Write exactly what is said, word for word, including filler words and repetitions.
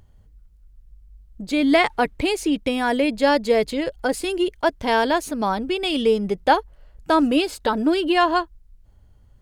जेल्लै अट्ठें सीटें आह्‌ले ज्हाजै च असें गी हत्थै आह्‌ला समान बी नेईं लेन दित्ता तां में सटन्न होई गेआ हा।